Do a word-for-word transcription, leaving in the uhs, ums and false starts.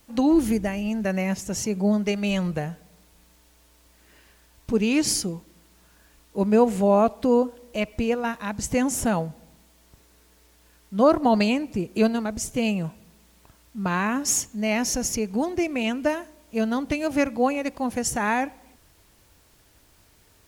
dúvida ainda nesta segunda emenda. Por isso, o meu voto é pela abstenção. Normalmente, eu não me abstenho, mas nessa segunda emenda, eu não tenho vergonha de confessar